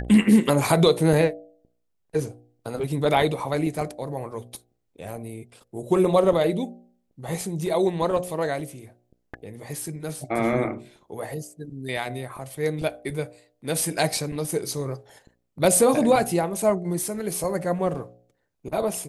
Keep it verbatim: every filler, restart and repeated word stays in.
انا لحد وقتنا هذا انا بريكنج باد عايده حوالي ثلاث او اربع مرات يعني. وكل مره بعيده بحس ان دي اول مره اتفرج عليه فيها. يعني بحس ان نفس التشويق، اه. وبحس ان يعني حرفيا لا ايه ده، نفس الاكشن نفس الاثاره. بس باخد وقتي يعني مثلا من السنه للسنه كام مره. لا بس